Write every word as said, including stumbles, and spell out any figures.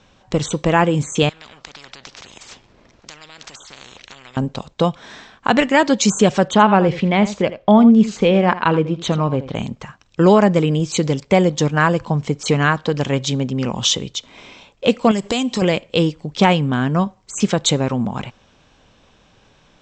per superare insieme un periodo di crisi. Dal novantasei al novantotto a Belgrado ci si affacciava alle finestre ogni sera alle diciannove e trenta, l'ora dell'inizio del telegiornale confezionato dal regime di Milošević, e con le pentole e i cucchiai in mano si faceva rumore.